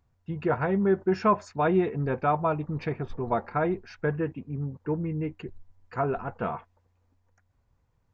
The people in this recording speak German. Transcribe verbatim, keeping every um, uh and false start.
Die geheime Bischofsweihe in der damaligen Tschechoslowakei spendete ihm Dominik Kal'ata.